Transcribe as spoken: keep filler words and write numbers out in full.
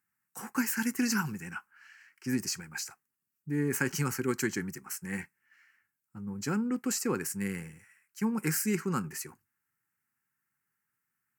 公開されてるじゃんみたいな気づいてしまいました。で、最近はそれをちょいちょい見てますね。あのジャンルとしてはですね、基本 エスエフ なんですよ。